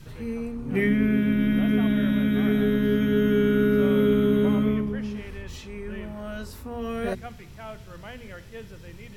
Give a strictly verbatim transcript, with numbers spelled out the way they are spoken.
knew. That's not where it went viral. So while we appreciated, she was for a comfy couch, reminding our kids that they need to